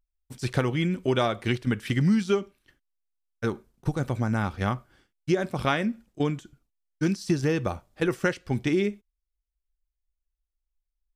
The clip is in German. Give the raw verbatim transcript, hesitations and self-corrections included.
fünfzig Kalorien oder Gerichte mit viel Gemüse. Also guck einfach mal nach, ja. Geh einfach rein und gönn's dir selber. hellofresh punkt de